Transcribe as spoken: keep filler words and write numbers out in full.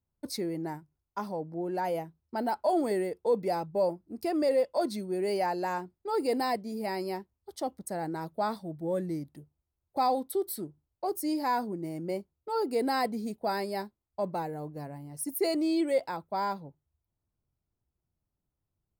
o chere na aghọgbuola ya mana o nwere obi abụọ nke mere o ji were ya laa. N'oge na-adịghị anya ọ chọpụtara na akwa ahụ bụ ọlaedo. Kwa ụtụtụ otu ihe ahụ na-eme. N'oge na-adịghịkwa anya ọ bara ọgaranya site n'ire akwa ahụ.